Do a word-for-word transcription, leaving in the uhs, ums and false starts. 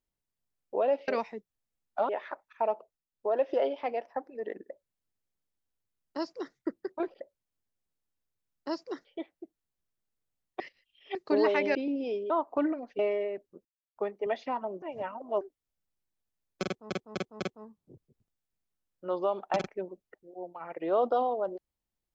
ولا في واحد. اه يا ح- حركة، ولا في اي حاجة، الحمد لله. اصلا اصلا كل حاجة. وفي اه كله ما في. كنت ماشية على نظام، يعني هم اه اه اه اه نظام اكل ومع الرياضة، ولا